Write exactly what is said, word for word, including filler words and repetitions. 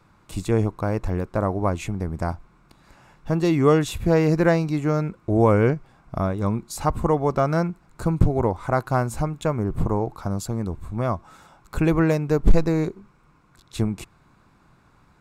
기저효과에 달렸다라고 봐주시면 됩니다. 현재 유월 씨피아이 헤드라인 기준 오월 어, 사 퍼센트보다는 큰 폭으로 하락한 삼 점 일 퍼센트 가능성이 높으며 클리블랜드 페드 지금